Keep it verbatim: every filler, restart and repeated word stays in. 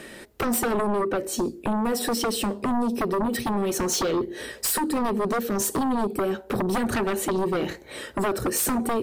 Pensez à l'homéopathie, une association unique de nutriments essentiels. Soutenez vos défenses immunitaires pour bien traverser l'hiver. Votre santé